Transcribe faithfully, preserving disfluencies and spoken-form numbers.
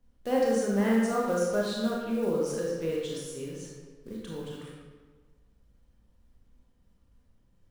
"That is a man's office, but not yours, as Beatrice says," retorted